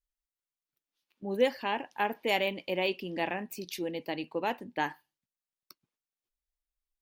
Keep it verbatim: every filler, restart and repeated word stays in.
Mudéjar artearen eraikin garrantzitsuenetariko bat da.